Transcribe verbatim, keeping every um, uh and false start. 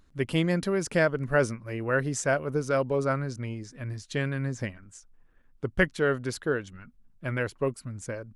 They came into his cabin presently, where he sat with his elbows on his knees and his chin in his hands, the picture of discouragement, and their spokesman said,